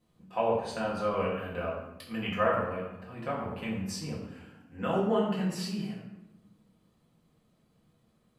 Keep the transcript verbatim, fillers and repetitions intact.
Paulo Costanzo and uh, Minnie Driver, like, what the hell are you talking about? We can't even see him. No one can see him.